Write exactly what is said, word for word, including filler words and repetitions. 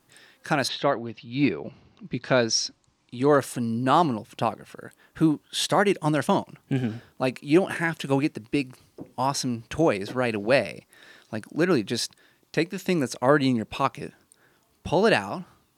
kind of start with you, because you're a phenomenal photographer who started on their phone. Mm-hmm. Like, you don't have to go get the big, awesome toys right away. Like, literally just take the thing that's already in your pocket, pull it out,